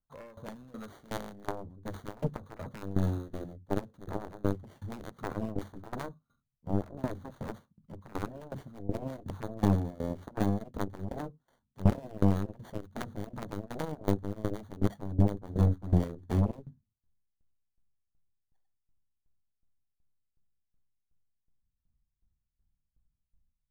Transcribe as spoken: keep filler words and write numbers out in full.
اه فاهمني، بس بس لو انت قرأت الكلام في الأول أنا كنت فيه اقرأ علم السيارة، وأول صفحة اقرأ عليها شوف ازاي بيخلي السرعة اللي انت بتعملها تمام مع نفس الكلاس اللي انت بتعملها، وكمان نفس النحو اللي انت بتعملها فاهمني؟